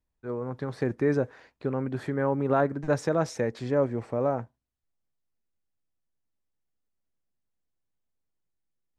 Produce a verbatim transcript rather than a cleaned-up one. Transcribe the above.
eu não tenho certeza, que o nome do filme é O Milagre da Cela Sete. Já ouviu falar?